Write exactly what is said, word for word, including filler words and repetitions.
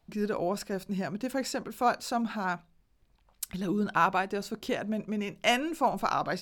givet det overskriften her, men det er for eksempel folk, som har, eller uden arbejde, det er også forkert, men, men en anden form for arbejde,